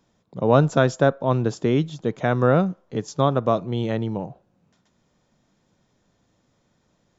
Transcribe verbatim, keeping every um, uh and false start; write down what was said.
But once I step on the stage, the camera, it's not about me anymore.